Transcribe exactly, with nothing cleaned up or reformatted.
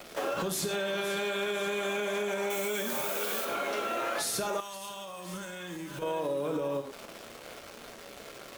حسین سلام ای بالا